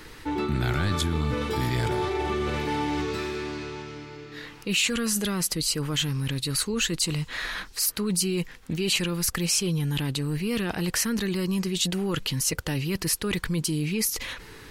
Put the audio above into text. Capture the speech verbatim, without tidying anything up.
на радио «Вера». Еще раз здравствуйте, уважаемые радиослушатели. В студии «Вечера воскресенья» на радио «Вера» Александр Леонидович Дворкин, сектовед, историк-медиевист,